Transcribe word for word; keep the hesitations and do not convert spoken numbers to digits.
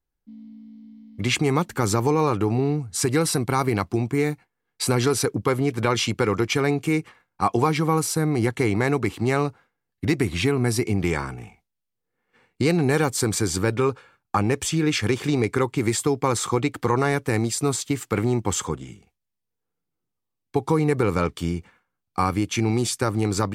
Když mě matka zavolala domů, seděl jsem právě na pumpě, snažil se upevnit další pero do čelenky a uvažoval jsem, jaké jméno bych měl, kdybych žil mezi indiány. Jen nerad jsem se zvedl a nepříliš rychlými kroky vystoupal schody k pronajaté místnosti v prvním poschodí. Pokoj nebyl velký a většinu místa v něm zabíral